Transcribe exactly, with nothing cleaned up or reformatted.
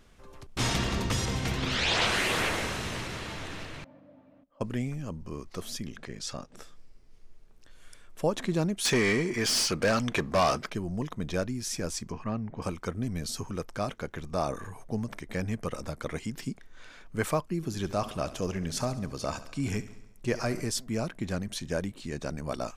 खबरें अब तफसील के साथ। फौज की जानिब से इस बयान के बाद कि वो मुल्क में जारी सियासी बहरान को हल करने में सहूलतकार का किरदार हुकूमत के कहने पर अदा कर रही थी, वफाकी वज़ीर दाखिला चौधरी निसार ने वजाहत की है कि आई एस पी आर की जानिब से जारी किया जाने वाला